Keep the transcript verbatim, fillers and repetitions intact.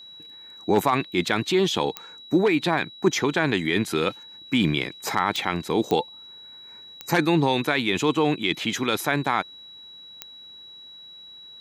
我方也将坚守不畏战、不求战的原则，避免擦枪走火。蔡总统在演说中也提出了三大